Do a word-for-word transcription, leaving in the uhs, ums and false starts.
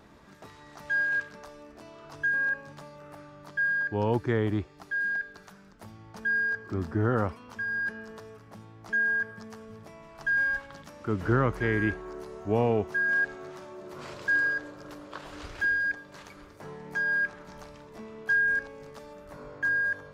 Whoa, Katie. Good girl. Good girl, Katie. Whoa.